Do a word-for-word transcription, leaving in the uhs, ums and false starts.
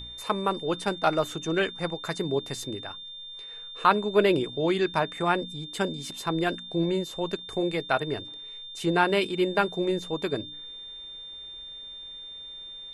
삼만 오천 달러 수준을 회복하지 못했습니다. 한국은행이 오일 발표한 이천이십삼 년 국민소득 통계에 따르면 지난해 일 인당 국민소득은